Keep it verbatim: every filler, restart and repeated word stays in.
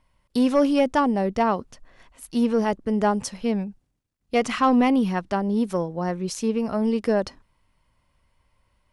Evil he had done, no doubt, as evil had been done to him. Yet how many have done evil while receiving only good?